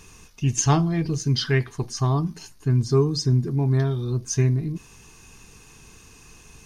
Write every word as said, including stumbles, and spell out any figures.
Die Zahnräder sind schräg verzahnt, denn so sind immer mehrere Zähne in